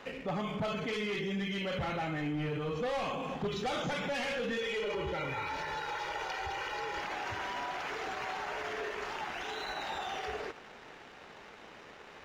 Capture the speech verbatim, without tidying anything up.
तो हम पद के लिए जिंदगी में पैदा नहीं है दोस्तों, कुछ कर सकते हैं तो जिंदगी में कुछ करना है।